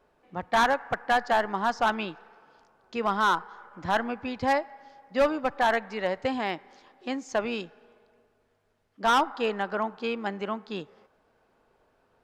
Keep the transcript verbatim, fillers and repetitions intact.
भट्टारक पट्टाचार्य महास्वामी की वहाँ धर्मपीठ है। जो भी भट्टारक जी रहते हैं, इन सभी गांव के नगरों के मंदिरों की